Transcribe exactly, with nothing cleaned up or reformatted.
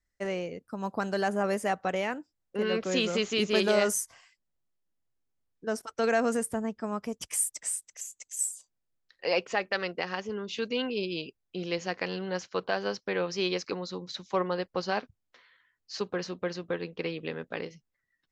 de como cuando las aves se aparean, qué Mm, loco sí, sí, eso. sí, Y sí, pues ella. los, los fotógrafos están ahí como que tx, tx, tx, tx. Exactamente, ajá, hacen un shooting y, y le sacan unas fotazas, pero sí, ella es como su, su forma de posar, súper, súper, súper increíble, me parece.